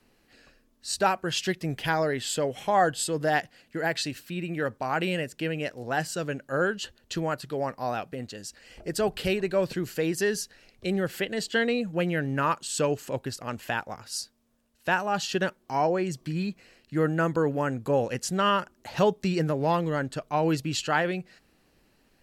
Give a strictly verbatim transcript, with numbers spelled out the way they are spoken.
Stop restricting calories so hard so that you're actually feeding your body and it's giving it less of an urge to want to go on all-out binges. It's okay to go through phases in your fitness journey when you're not so focused on fat loss. Fat loss shouldn't always be your number one goal. It's not healthy in the long run to always be striving